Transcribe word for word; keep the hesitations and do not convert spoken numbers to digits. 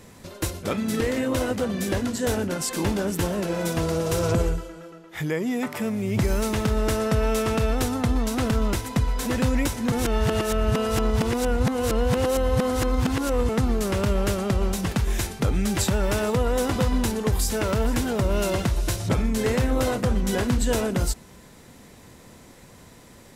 بمليوة بملنجا ناس كوناز دارا حلايا كميقات نروريتنا بمتاوى بمرخصانا بمليوة بملنجا ناس